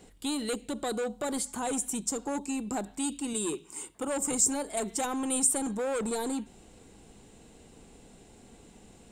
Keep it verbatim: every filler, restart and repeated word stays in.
कि रिक्त पदों पर स्थायी शिक्षकों की भर्ती के लिए प्रोफेशनल एग्जामिनेशन बोर्ड यानी